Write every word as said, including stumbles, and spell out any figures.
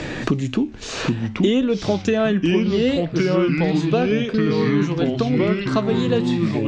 Pas du tout. Pas du tout. Et le trente et un et le premier, je pense pas que j'aurai le temps de travailler là-dessus.